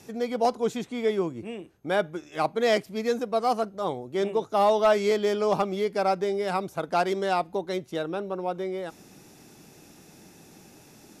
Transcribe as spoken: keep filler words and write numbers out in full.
इतने की बहुत कोशिश की गई होगी। मैं अपने एक्सपीरियंस से बता सकता हूँ कि इनको कहा होगा ये ले लो, हम ये करा देंगे, हम सरकारी में आपको कहीं चेयरमैन बनवा देंगे।